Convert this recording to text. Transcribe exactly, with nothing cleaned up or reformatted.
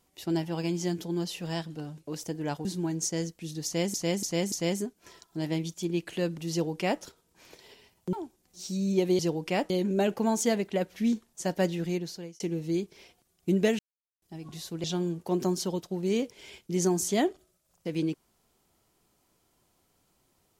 Puis on avait organisé un tournoi sur herbe au stade de la Rose, moins de seize, plus de seize, seize, seize, seize. On avait invité les clubs du zéro quatre, qui avaient zéro quatre. Et mal commencé avec la pluie, ça n'a pas duré, le soleil s'est levé. Une belle journée avec du soleil, les gens contents de se retrouver, des anciens. Il y avait une